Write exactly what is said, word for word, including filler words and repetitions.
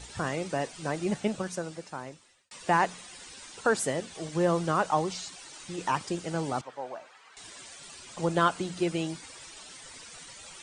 time, but ninety-nine percent of the time, that person will not always be acting in a lovable way, will not be giving